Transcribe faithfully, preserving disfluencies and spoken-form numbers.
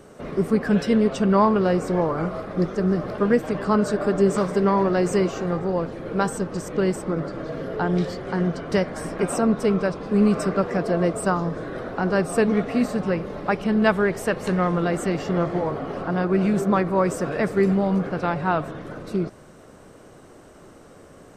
If we continue to normalise war, with the horrific consequences of the normalisation of war, massive displacement and, and deaths, it's something that we need to look at and it's on. And I've said repeatedly, I can never accept the normalisation of war, and I will use my voice at every moment that I have to